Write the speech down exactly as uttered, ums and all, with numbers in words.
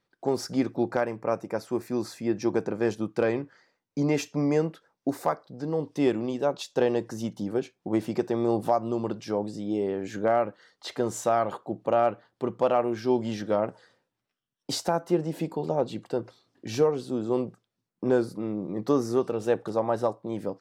conseguir colocar em prática a sua filosofia de jogo através do treino, e neste momento o facto de não ter unidades de treino aquisitivas, o Benfica tem um elevado número de jogos e é jogar, descansar, recuperar, preparar o jogo e jogar, está a ter dificuldades. E portanto, Jorge Jesus, onde nas, em todas as outras épocas ao mais alto nível